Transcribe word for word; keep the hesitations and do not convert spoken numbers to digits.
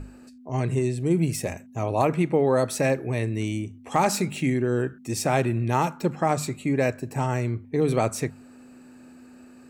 on his movie set. Now, a lot of people were upset when the prosecutor decided not to prosecute at the time. I think it was about six